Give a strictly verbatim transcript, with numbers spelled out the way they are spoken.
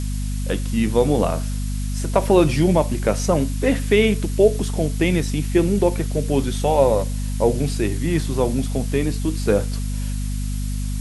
Aqui, vamos lá. Você está falando de uma aplicação? Perfeito, poucos containers, se enfia num Docker Compose só, alguns serviços, alguns containers, tudo certo.